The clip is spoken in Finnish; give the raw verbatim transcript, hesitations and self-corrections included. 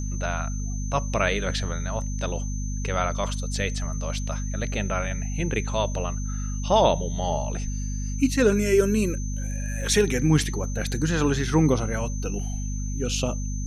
tämä Tappara ja Ilveksen välinen ottelu keväällä kaksituhattaseitsemäntoista ja legendaarinen Henrik Haapalan haamumaali. Itselläni ei ole niin selkeät muistikuvat tästä. Kyseessä oli siis runkosarjaottelu, jossa